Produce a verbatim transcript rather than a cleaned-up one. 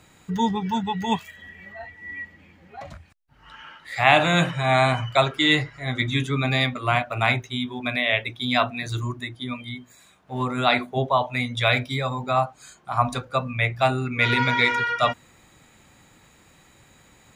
खैर कल के वीडियो जो मैंने बनाई थी वो मैंने ऐड की, आपने ज़रूर देखी होंगी और आई होप आपने एंजॉय किया होगा। हम जब कब मैं कल मेले में गए थे तो तब